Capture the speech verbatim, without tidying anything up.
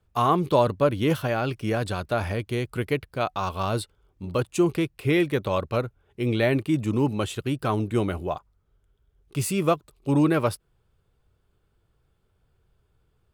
عام طور پر یہ خیال کیا جاتا ہے کہ کرکٹ کا آغاز بچوں کے کھیل کے طور پر انگلینڈ کی جنوب مشرقی کاؤنٹیوں میں ہوا، کسی وقت قرون وسطی۔